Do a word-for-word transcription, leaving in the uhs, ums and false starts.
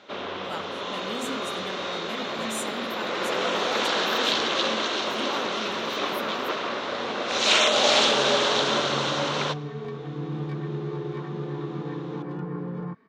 Well, magnesium is the number one mineral that seventy-five percent of